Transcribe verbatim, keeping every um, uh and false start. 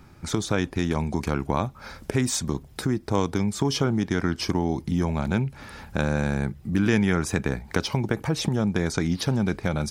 소사이티의 연구 결과 페이스북, 트위터 등 소셜미디어를 주로 이용하는 에, 밀레니얼 세대, 그러니까 천구백팔십 년대에서 이천 년대 태어난